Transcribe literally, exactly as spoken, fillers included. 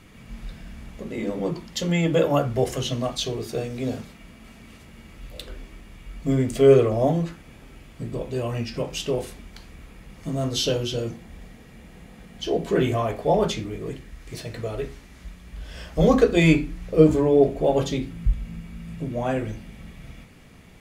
But they were, to me, a bit like buffers and that sort of thing, you know. Moving further along, we've got the orange drop stuff, and then the Sozo. It's all pretty high quality, really, if you think about it. And look at the overall quality of wiring.